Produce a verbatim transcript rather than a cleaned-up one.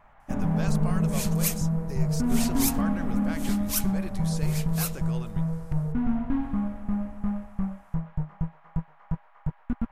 And the best part about Quince, they exclusively partner with factories committed to safe, ethical, and